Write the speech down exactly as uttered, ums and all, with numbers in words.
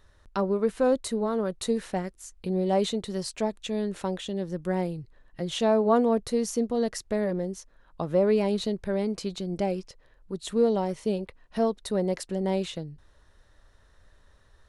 I will refer to one or two facts in relation to the structure and function of the brain, and show one or two simple experiments of very ancient parentage and date, which will, I think, help to an explanation.